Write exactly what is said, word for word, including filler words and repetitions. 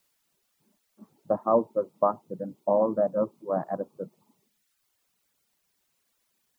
The house was busted and all the adults were arrested.